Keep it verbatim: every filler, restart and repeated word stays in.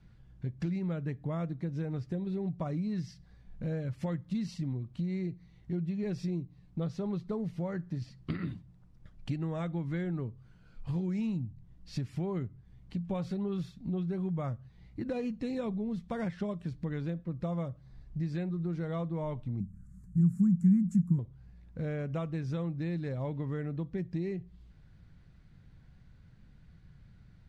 clima adequado. Quer dizer, nós temos um país é, fortíssimo, que eu diria assim, nós somos tão fortes que não há governo ruim, se for, que possa nos, nos derrubar. E daí tem alguns para-choques, por exemplo, eu estava dizendo do Geraldo Alckmin. Eu fui crítico é, da adesão dele ao governo do P T.